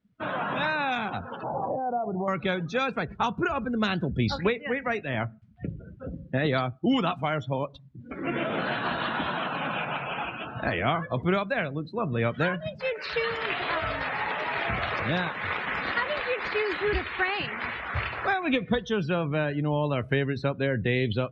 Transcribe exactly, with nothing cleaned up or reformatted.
Yeah. Yeah, that would work out just fine. I'll put it up in the mantelpiece. Okay, wait, yeah. wait right there. There you are. Ooh, that fire's hot. There you are. I'll put it up there. It looks lovely up there. How did you choose? Um, yeah. How did you choose who to frame? Well, we get pictures of, uh, you know, all our favourites up there. Dave's up